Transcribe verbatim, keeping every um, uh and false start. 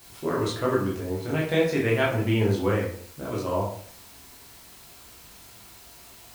The floor was covered with things, and I fancied they happened to be in his way. That was all.